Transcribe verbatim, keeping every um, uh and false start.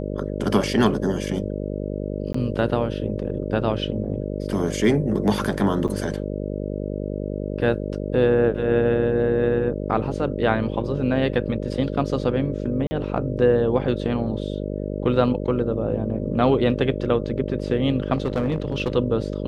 تلاتة وعشرين ولا اتنين وعشرين؟ امم تلاتة وعشرين تقريبا، تلاتة وعشرين ايوه. تلاتة وعشرين المجموعة كان كام عندكم ساعتها؟ كانت آه على حسب يعني المحافظات النهائية كانت من تسعين خمسة وسبعين في المية لحد واحد وتسعين ونص. كل ده كل ده بقى يعني نو يعني انت جبت لو جبت تسعين خمسة وتمانين تخش طب بس.